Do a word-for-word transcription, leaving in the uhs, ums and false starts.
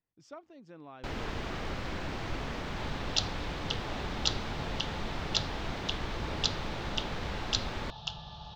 Some things in life.